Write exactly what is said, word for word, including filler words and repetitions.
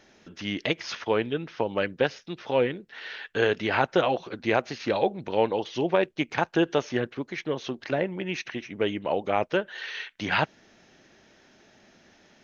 Die Ex-Freundin von meinem besten Freund, äh, die hatte auch, die hat sich die Augenbrauen auch so weit gekattet, dass sie halt wirklich nur so einen kleinen Ministrich über jedem Auge hatte. Die hat